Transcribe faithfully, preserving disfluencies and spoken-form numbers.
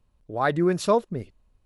Why do you insult me?